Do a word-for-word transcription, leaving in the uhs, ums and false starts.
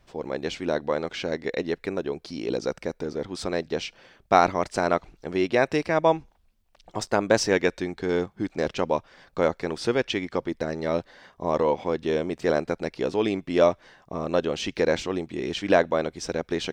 Forma egyes világbajnokság egyébként nagyon kiélezett kétezer-huszonegyes párharcának végjátékában. Aztán beszélgetünk Hüttner Csaba kajakkenu szövetségi kapitánnyal arról, hogy mit jelentett neki az olimpia, a nagyon sikeres olimpiai és világbajnoki szereplések